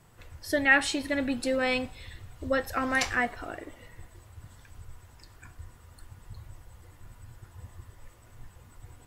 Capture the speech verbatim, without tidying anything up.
So now she's going to be doing what's on my iPod.